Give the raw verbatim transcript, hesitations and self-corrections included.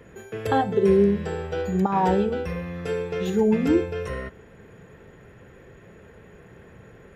abril, maio, junho,